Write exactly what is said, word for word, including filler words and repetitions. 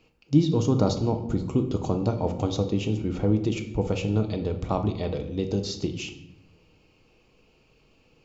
This also does not preclude the conduct of consultations with heritage professionals and the public at a later stage.